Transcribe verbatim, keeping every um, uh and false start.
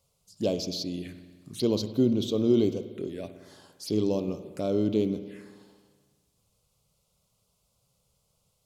jäisi siihen. Silloin se kynnys on ylitetty ja silloin tämä ydin